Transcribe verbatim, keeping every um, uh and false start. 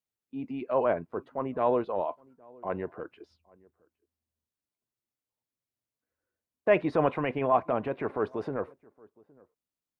E D O N, for twenty dollars off on your purchase. Thank you so much for making Locked On Jets your first listen or